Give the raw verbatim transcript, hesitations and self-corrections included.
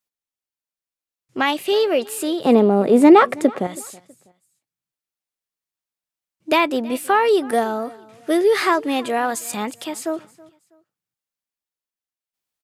My favorite sea animal is an octopus. Daddy, before you go, will you help me draw a sandcastle?